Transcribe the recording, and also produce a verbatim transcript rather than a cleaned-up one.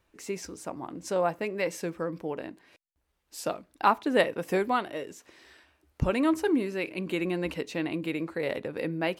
success with someone. So I think that's super important. So after that, the third one is putting on some music and getting in the kitchen and getting creative and making